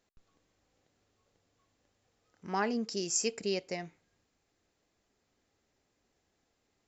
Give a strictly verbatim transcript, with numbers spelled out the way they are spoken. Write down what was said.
маленькие секреты